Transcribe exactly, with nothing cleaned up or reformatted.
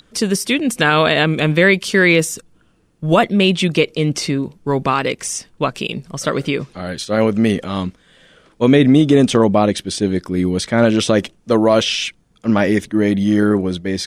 To the students now, I'm, I'm very curious, what made you get into robotics, Joaquin? I'll start with you. All right, starting with me. Um, what made me get into robotics specifically was kind of just like the rush in my eighth grade year was basically